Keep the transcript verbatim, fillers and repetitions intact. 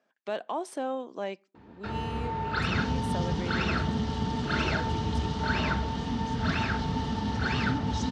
But also, like, we need to be celebrating the L G B T community.